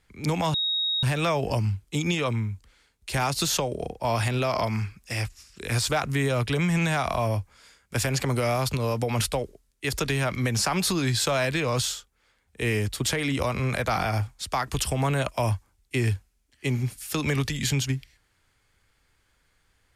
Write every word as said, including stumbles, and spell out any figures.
nummeret handler jo om, egentlig om kærestesorg, og handler om at have svært ved at glemme hende her, og hvad fanden skal man gøre, og sådan noget, hvor man står efter det her. Men samtidig så er det også øh, totalt i ånden, at der er spark på trommerne, og øh, en fed melodi, synes vi.